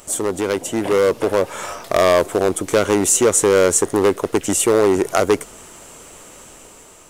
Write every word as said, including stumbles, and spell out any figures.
Sur notre directive pour, pour en tout cas réussir cette nouvelle compétition et avec